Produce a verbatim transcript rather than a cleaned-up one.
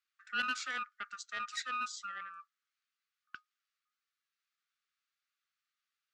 Katholische und protestantische Missionen.